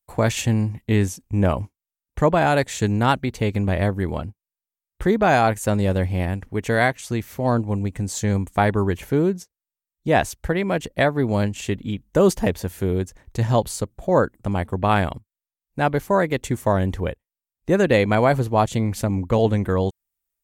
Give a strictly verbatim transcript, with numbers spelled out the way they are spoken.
question is no. Probiotics should not be taken by everyone. Prebiotics, on the other hand, which are actually formed when we consume fiber-rich foods, yes, pretty much everyone should eat those types of foods to help support the microbiome. Now, before I get too far into it, the other day, my wife was watching some Golden Girls.